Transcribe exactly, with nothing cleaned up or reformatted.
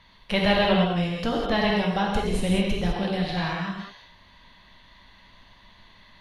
che dal regolamento, dare gambate differenti da quelle in rana,